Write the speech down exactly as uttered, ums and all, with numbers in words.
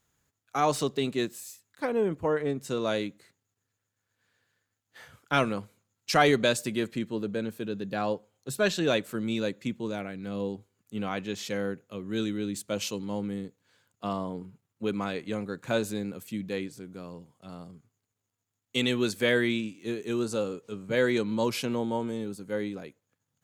I also think it's kind of important to, like, I don't know, try your best to give people the benefit of the doubt, especially, like, for me, like, people that I know. You know, I just shared a really, really special moment um, with my younger cousin a few days ago. Um, and it was very, it, it was a, a very emotional moment. It was a very, like,